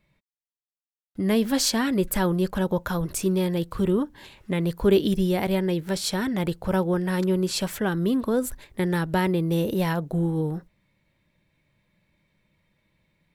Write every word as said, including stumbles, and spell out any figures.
Naivasha nĩ taũni ĩkoragwo kaunti-inĩ ya Nakuru, na nĩ kũrĩ iria rĩa Naivasha na rĩkoragwo na nyoni cia flamingos na namba nene ya nguũ.